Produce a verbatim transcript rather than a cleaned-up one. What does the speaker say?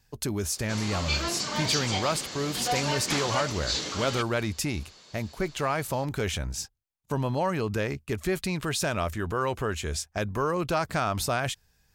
to withstand the elements, featuring rust-proof stainless steel hardware, weather-ready teak, and quick-dry foam cushions. For Memorial Day, get fifteen percent off your Burrow purchase at burrow dot com slash